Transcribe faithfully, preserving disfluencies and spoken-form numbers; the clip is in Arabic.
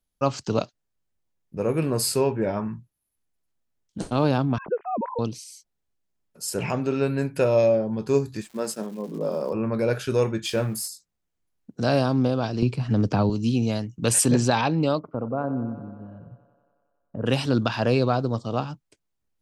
عرفت بقى. ده راجل نصاب يا عم. اه يا عم، خالص. بس الحمد لله ان انت ما تهتش مثلا، ولا ولا ما جالكش ضربة شمس. لا يا عم، عيب عليك، احنا متعودين يعني. بس اللي زعلني اكتر بقى إن الرحلة البحرية بعد ما طلعت